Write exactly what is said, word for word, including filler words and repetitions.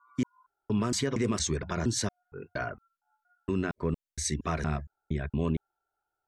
Mansiado de maswir para sabar. Luna con si para niak moni.